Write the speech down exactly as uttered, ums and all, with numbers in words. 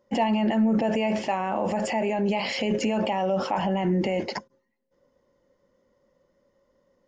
Angen ymwybyddiaeth dda o faterion iechyd diogelwch a hylendid.